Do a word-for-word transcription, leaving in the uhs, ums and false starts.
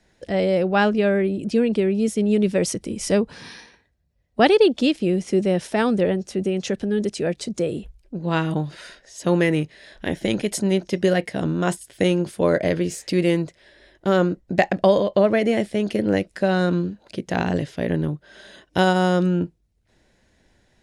uh, while you're during your years in university. So what did it give you to the founder and to the entrepreneur that you are today? Wow, so many. I think it's need to be like a must thing for every student. Um, but already I think in like um, Kita Aleph, I don't know. Um,